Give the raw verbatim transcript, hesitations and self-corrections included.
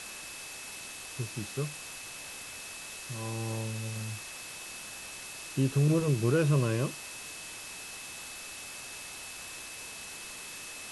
볼 수 있어? 어, 이 동물은 물에 사나요?